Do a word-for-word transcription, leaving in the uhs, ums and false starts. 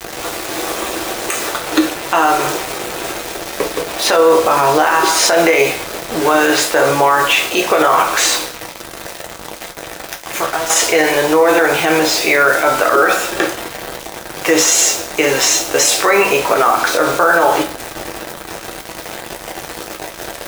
Um, so uh, last Sunday was the March equinox for us in the northern hemisphere of the earth. This is the spring equinox or vernal.